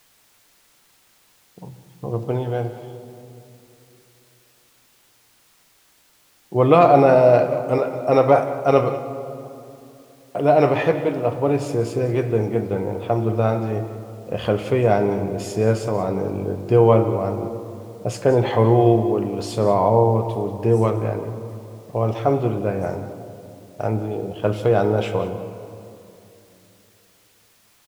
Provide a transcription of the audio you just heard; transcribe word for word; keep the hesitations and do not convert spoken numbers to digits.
ربنا يبارك. والله أنا أنا أنا ب أنا ب لأ، أنا باحب الأخبار السياسية جدًا، جدًا، يعني الحمد لله عندي خلفية عن السياسة وعن ال الدول وعن أسكان الحروب والصراعات والدول يعني، هو الحمد لله يعني، عندي خلفية عنها شوية.